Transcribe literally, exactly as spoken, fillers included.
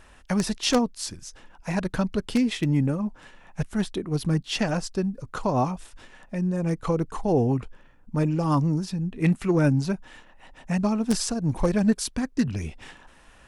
I was at Schultz's. I had a complication, you know. At first it was my chest and a cough, and then I caught a cold, my lungs and influenza, and all of a sudden, quite unexpectedly,